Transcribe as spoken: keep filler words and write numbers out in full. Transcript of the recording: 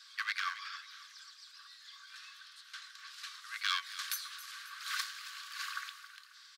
Here we go. Here we go.